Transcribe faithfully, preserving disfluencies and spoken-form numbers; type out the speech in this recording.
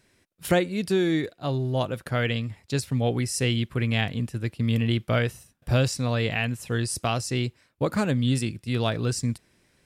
Freek, you do a lot of coding just from what we see you putting out into the community, both personally and through Sparsy. What kind of music do you like listening to?